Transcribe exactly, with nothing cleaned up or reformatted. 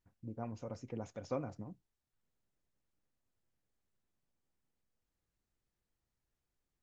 digamos, ahora sí que las personas, ¿no?